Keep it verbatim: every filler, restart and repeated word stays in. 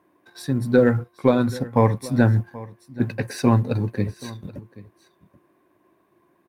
since their client supports them with excellent advocates.